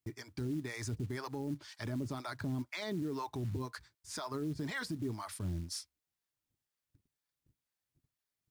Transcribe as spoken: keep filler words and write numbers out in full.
in thirty days. It's available at amazon dot com and your local book sellers. And here's the deal, my friends.